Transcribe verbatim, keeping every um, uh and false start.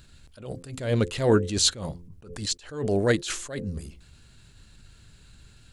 I don't think I am a coward, Giscon, but these terrible rites frighten me.